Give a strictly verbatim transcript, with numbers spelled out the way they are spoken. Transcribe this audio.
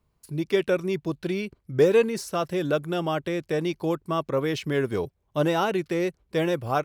નિકેટરની પુત્રી બેરેનિસ સાથે લગ્ન માટે તેની કોર્ટમાં પ્રવેશ મેળવ્યો અને આ રીતે તેણે ભારતની